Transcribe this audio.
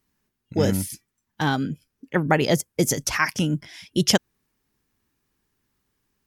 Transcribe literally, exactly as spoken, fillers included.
with mm-hmm. um, everybody as it's attacking each other.